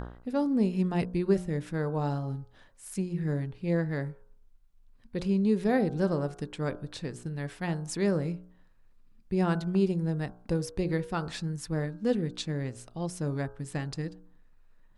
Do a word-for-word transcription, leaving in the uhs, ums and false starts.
If only he might be with her for a while and see her and hear her. But he knew very little of the Droitwiches and their friends, really, beyond meeting them at those bigger functions where literature is also represented.